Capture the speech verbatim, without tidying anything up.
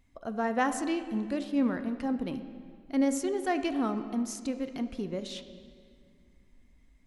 of vivacity and good humor in company, and as soon as I get home am stupid and peevish.